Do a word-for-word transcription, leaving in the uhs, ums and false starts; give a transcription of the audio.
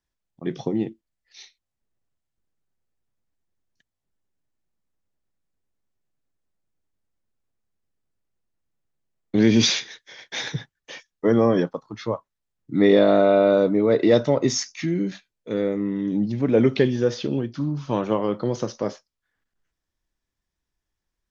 dans les premiers. Ouais, non, il n'y a pas trop de choix. Mais, euh, mais ouais, et attends, est-ce que, euh, au niveau de la localisation et tout, enfin, genre, euh, comment ça se passe?